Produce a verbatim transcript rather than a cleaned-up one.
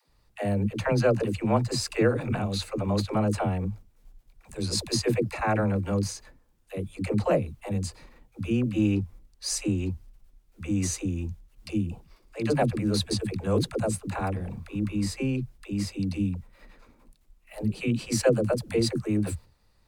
And it turns out that if you want to scare a mouse for the most amount of time, there's a specific pattern of notes that you can play, and it's B, B, C, B, C, D. It doesn't have to be those specific notes, but that's the pattern, B, B, C, B, C, D. And he, he said that that's basically the